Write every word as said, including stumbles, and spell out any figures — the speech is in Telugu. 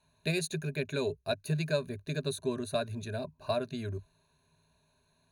టెస్ట్ క్రికెట్లో అత్యధిక వ్యక్తిగత స్కోరు సాధించిన భారతీయుడు.